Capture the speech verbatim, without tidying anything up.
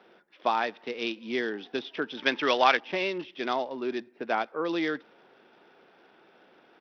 five to eight years. This church has been through a lot of change. Janelle alluded to that earlier.